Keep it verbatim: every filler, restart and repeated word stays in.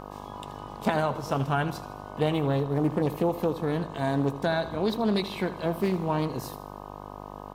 Can't help it sometimes. But anyway, we're going to be putting a fuel filter in, and with that, you always want to make sure every wine is